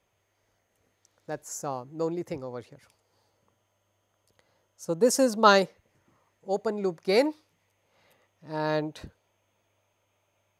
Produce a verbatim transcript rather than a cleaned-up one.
that is uh, the only thing over here. So, this is my open loop gain, and